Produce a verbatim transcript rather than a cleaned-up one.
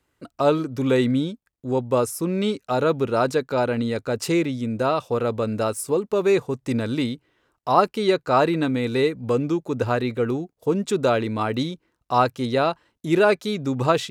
ಅಲ್ ದುಲೈಮಿ ಒಬ್ಬ ಸುನ್ನಿ ಅರಬ್ ರಾಜಕಾರಣಿಯ ಕಛೇರಿಯಿಂದ ಹೊರಬಂದ ಸ್ವಲ್ಪವೇ ಹೊತ್ತಿನಲ್ಲಿ, ಆಕೆಯ ಕಾರಿನ ಮೇಲೆ ಬಂದೂಕುಧಾರಿಗಳು ಹೊಂಚುದಾಳಿ ಮಾಡಿ, ಆಕೆಯ ಇರಾಕಿ ದುಭಾಷಿ